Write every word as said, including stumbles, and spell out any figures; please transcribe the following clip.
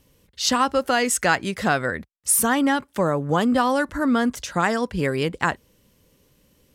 Shopify's got you covered. Sign up for a one dollar per month trial period at